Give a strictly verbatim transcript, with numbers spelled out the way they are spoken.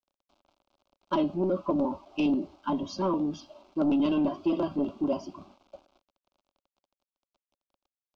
Algunos, como el Allosaurus, dominaron las tierras del Jurásico.